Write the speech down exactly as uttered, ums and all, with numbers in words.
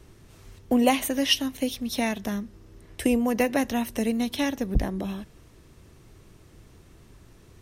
اون لحظه داشتم فکر میکردم تو این مدت بدرفتاری نکرده بودم باهات.